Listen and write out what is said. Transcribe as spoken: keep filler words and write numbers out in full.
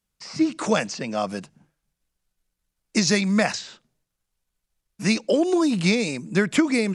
sequencing of it is a mess. The only game, there are two games